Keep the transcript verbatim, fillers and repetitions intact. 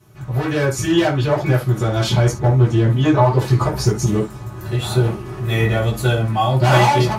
Obwohl der Celia mich auch nervt mit seiner Scheißbombe, die er mir dauernd auf den Kopf setzen wird. Ich so, nee, der wird äh, Maul. Ja,